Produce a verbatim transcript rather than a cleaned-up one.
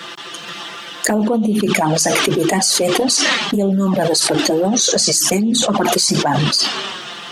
Cal quantificar les activitats fetes i el nombre d'espectadors, assistents o participants.